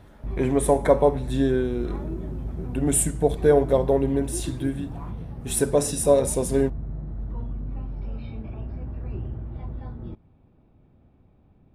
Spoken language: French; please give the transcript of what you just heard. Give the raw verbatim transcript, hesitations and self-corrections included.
Et je me sens capable de, de me supporter en gardant le même style de vie. Je sais pas si ça, ça serait une